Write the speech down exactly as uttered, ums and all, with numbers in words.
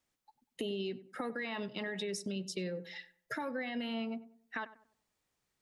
The program introduced me to programming, how